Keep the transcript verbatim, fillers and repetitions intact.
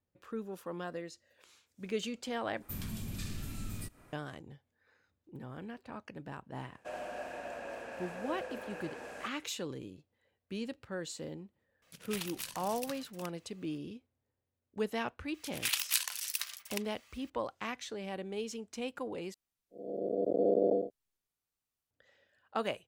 approval from others because you tell everyone done. No, I'm not talking about that. But what if you could actually be the person who you always wanted to be without pretense, and that people actually had amazing takeaways? Okay,